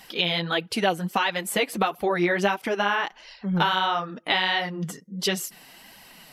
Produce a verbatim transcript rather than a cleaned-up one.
in like two thousand five and six, about four years after that. Mm-hmm. Um, and just